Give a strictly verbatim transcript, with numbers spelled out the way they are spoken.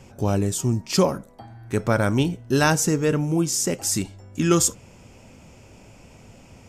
¿Cuál es un short? Que para mí la hace ver muy sexy. Y los